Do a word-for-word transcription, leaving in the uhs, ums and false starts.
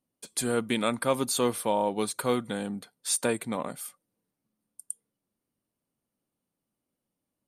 to have been uncovered so far was codenamed "Steak Knife".